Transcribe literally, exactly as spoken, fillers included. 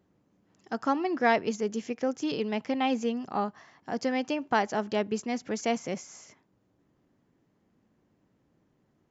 a common gripe is the difficulty in mechanising or automating parts of their business processes